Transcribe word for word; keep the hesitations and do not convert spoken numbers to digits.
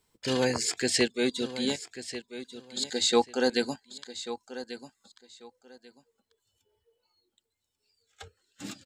तो गाइस इसके सिर पे भी चोटी है, इसके सिर पे भी चोटी है। इसका शौक करा देखो, इसका शौक करा देखो, इसका शौक करा देखो।